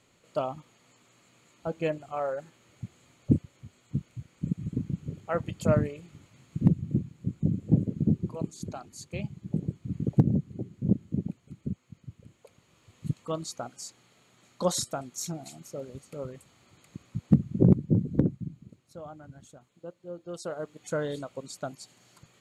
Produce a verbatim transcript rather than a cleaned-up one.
again are arbitrary constants, okay? Constants. Constants. sorry, sorry. So, ano na siya? That, those are arbitrary na constants.